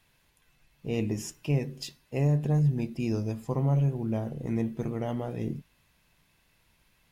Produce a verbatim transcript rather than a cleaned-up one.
El sketch era transmitido de forma regular en el programa de